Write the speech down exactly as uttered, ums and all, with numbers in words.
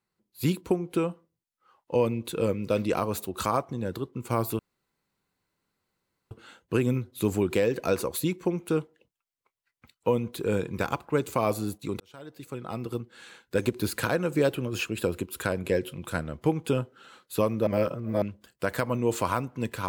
Siegpunkte und ähm, dann die Aristokraten in der dritten Phase bringen sowohl Geld als auch Siegpunkte. Und äh, in der Upgrade-Phase, die unterscheidet sich von den anderen, da gibt es keine Wertung, also sprich, da gibt es kein Geld und keine Punkte, sondern man, da kann man nur vorhandene Karten